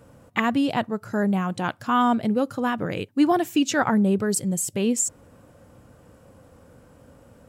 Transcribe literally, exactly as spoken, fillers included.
Abby at recur now dot com, and we'll collaborate. We want to feature our neighbors in the space